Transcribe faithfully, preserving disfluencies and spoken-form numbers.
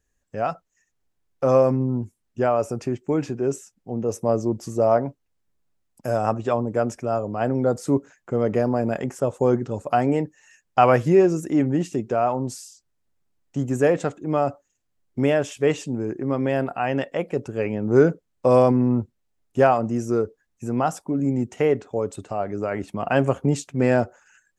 Ja, ähm, ja, was natürlich Bullshit ist, um das mal so zu sagen, äh, habe ich auch eine ganz klare Meinung dazu. Können wir gerne mal in einer extra Folge drauf eingehen. Aber hier ist es eben wichtig, da uns die Gesellschaft immer mehr schwächen will, immer mehr in eine Ecke drängen will. Ähm, ja, und diese, diese Maskulinität heutzutage, sage ich mal, einfach nicht mehr